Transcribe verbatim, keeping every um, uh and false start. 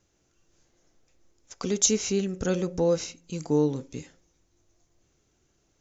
включи фильм про любовь и голуби